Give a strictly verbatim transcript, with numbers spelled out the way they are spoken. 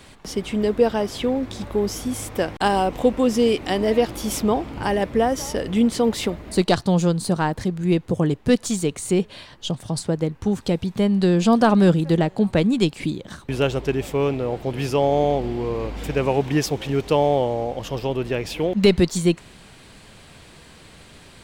C'est une opération qui consiste à proposer un avertissement à la place d'une sanction. Ce carton jaune sera attribué pour les petits excès. Jean-François Delpouve, capitaine de gendarmerie de la compagnie des cuirs. L'usage d'un téléphone en conduisant ou euh, le fait d'avoir oublié son clignotant en, en changeant de direction. Des petits excès.